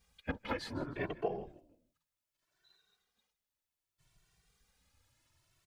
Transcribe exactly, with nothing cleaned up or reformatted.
and placing them in a bowl.